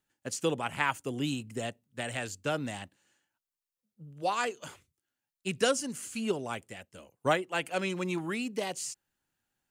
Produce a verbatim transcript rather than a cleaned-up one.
That's still about half the league that that has done that. Why? It doesn't feel like that, though, right? Like, I mean, when you read that,